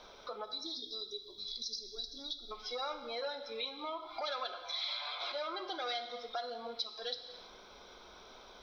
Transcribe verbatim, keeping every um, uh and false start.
con noticias de todo tipo, que si secuestros, corrupción, miedo, incivismo... Bueno, bueno, de momento no voy a anticiparles mucho, pero es...